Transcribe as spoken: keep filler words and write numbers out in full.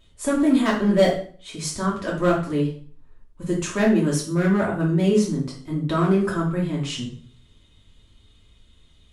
Something happened that she stopped abruptly, with a tremulous murmur of amazement and dawning comprehension.